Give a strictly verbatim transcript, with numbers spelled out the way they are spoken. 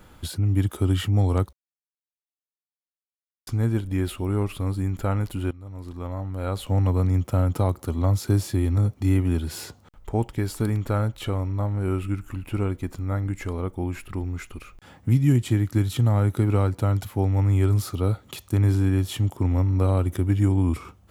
bir karışımı olarak nedir diye soruyorsanız internet üzerinden hazırlanan veya sonradan internete aktarılan ses yayını diyebiliriz. Podcast'ler internet çağından ve özgür kültür hareketinden güç alarak oluşturulmuştur. Video içerikler için harika bir alternatif olmanın yanı sıra kitlenizle iletişim kurmanın da harika bir yoludur.